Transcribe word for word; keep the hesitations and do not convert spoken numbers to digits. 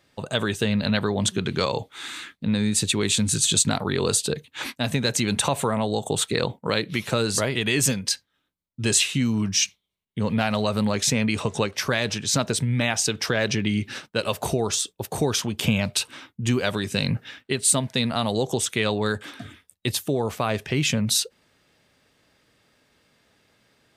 everything and everyone's good to go. And in these situations, it's just not realistic. And I think that's even tougher on a local scale, right? Because right. it isn't this huge, you know, nine eleven like Sandy Hook like tragedy. It's not this massive tragedy that of course, of course we can't do everything. It's something on a local scale where it's four or five patients.